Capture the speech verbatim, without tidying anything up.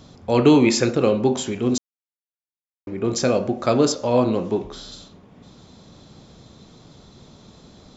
Although we centered on books, we don't we don't sell our book covers or notebooks.